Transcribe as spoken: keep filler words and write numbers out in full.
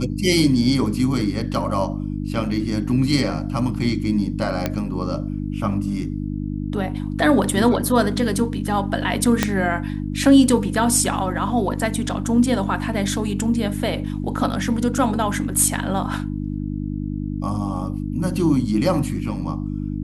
我建议你有机会也找找像这些中介啊，他们可以给你带来更多的商机。对，但是我觉得我做的这个就比较本来就是生意就比较小，然后我再去找中介的话，他再收一中介费，我可能是不是就赚不到什么钱了？啊，那就以量取胜嘛。